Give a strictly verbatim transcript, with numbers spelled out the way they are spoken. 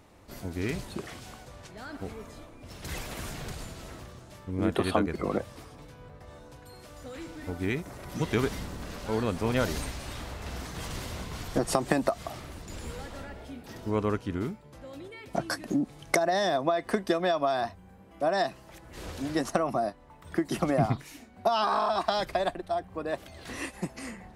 오케이. 어.うんとさんびょう俺。オッケー。もっと呼べ。俺のどうにあるよ。やつさんペンタ。上ドラキル？あ、ガレン、お前空気読めやお前。ガレン、人間だろお前。空気読めや。ああ、変えられたここで。